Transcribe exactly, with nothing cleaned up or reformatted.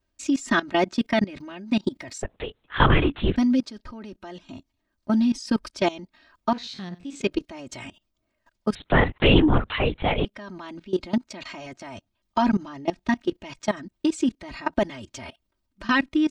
किसी साम्राज्य का निर्माण नहीं कर सकते। हमारे जीवन में जो थोड़े पल हैं उन्हें सुख, चैन और शांति से बिताए जाएं। उस पर प्रेम और भाईचारे का मानवीय रंग चढ़ाया जाए और मानवता की पहचान इसी तरह बनाई जाए। भारतीय